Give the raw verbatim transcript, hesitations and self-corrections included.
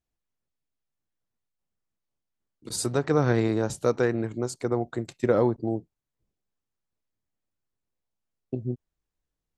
بس ده كده هيستدعي ان في ناس كده ممكن كتير قوي تموت.